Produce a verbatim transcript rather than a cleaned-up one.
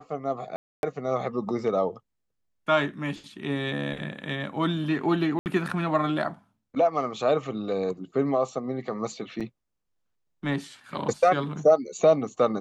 ان انا بح- عارف ان انا بحب الجزء الاول. طيب ماشي، إيه إيه قول لي قول لي قول لي كده خمينة بره اللعبة. لا، ما انا مش عارف ال- الفيلم اصلا مين اللي كان ممثل فيه. ماشي خلاص، استنى يلا. استنى استنى استنى